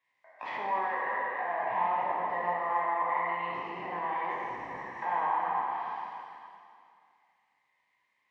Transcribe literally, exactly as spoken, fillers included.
for uh, cows that have been on the row or need to be euthanized. Um,